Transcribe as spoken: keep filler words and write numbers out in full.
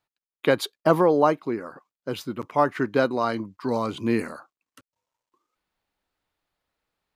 gets ever likelier as the departure deadline draws near.